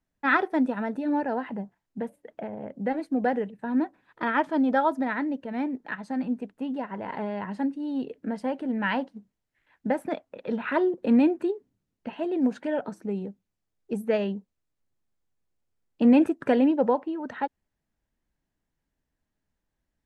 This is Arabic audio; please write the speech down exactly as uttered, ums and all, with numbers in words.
أنا عارفة أنتِ عملتيها مرّة واحدة، بس آآ ده مش مُبرر فاهمة؟ أنا عارفة إن ده غصبٍ عنِّك كمان عشان أنتِ بتيجي على آآ عشان في مشاكل معاكِ، بس الحل إن أنتِ تحلّي المشكلة الأصلية. إزاي؟ إن أنتِ تكلّمي باباكِ وتح